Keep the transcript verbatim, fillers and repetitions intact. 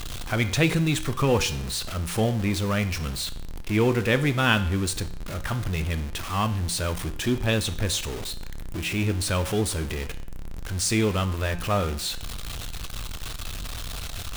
Having taken these precautions and formed these arrangements, he ordered every man who was to accompany him to arm himself with two pairs of pistols, which he himself also did, concealed under their clothes.